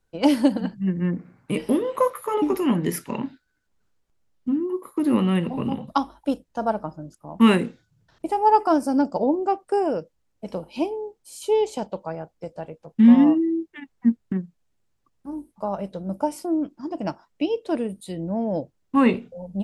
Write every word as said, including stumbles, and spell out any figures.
うんうん。え、音楽家の方なんですか？音楽家ではないのかな？音楽、あ、ピッタ・バラカンさんですか？はい。ピッタ・バラカンさん、なんか音楽、えっと、編集者とかやってたりとうーか、ん。うん。なんか、えっと、昔、なんだっけな、ビートルズの日はい。